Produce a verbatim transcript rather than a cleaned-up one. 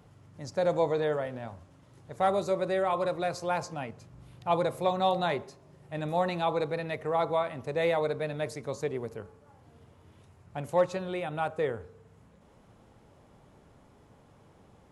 instead of over there right now. If I was over there, I would have left last night. I would have flown all night. In the morning, I would have been in Nicaragua, and today I would have been in Mexico City with her. Unfortunately, I'm not there.